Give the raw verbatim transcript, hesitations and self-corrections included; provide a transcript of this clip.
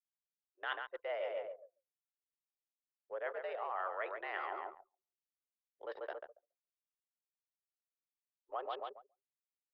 Not today. Whatever they are right now, listen. Once